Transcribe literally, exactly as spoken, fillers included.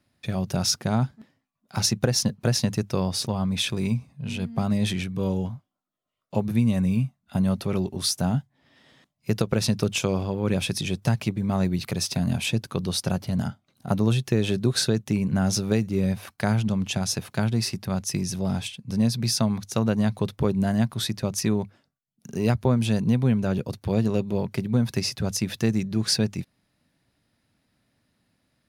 otázka. Asi presne, presne tieto slová mi šli, že Pán Ježiš bol obvinený a neotvoril ústa. Je to presne to, čo hovoria všetci, že takí by mali byť kresťania, všetko dostratená. A dôležité je, že Duch Svätý nás vedie v každom čase, v každej situácii zvlášť. Dnes by som chcel dať nejakú odpoveď na nejakú situáciu. Ja poviem, že nebudem dať odpoveď, lebo keď budem v tej situácii, vtedy Duch Svätý